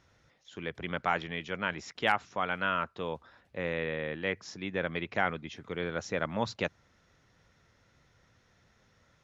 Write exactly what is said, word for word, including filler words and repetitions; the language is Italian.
sulle prime pagine dei giornali, schiaffo alla NATO, eh, l'ex leader americano, dice il Corriere della Sera, Mosche